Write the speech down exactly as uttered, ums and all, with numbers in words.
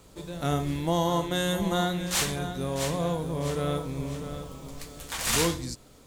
اما من که دارم بگذارم